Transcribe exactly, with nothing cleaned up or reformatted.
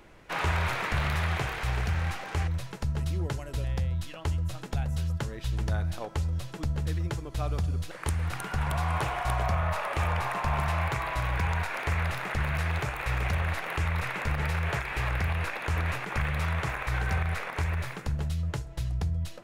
And you were one of the... Hey, you don't need sunglasses. That helped put everything from the powder to the plate.